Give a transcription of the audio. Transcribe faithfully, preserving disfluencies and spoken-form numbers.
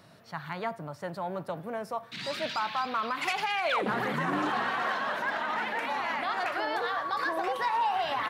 小孩要怎么生存？我们总不能说就是爸爸妈妈嘿嘿，然后就这样。然后小朋友说妈妈什么是嘿嘿啊？